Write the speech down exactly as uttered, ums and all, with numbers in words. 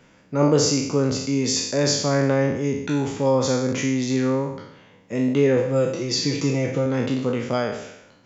Number sequence is S five nine eight two four seven three zero and date of birth is fifteen April nineteen forty five